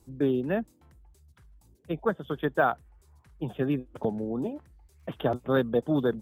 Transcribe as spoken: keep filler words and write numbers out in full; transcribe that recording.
bene, e in questa società inserire comuni, e che avrebbe pure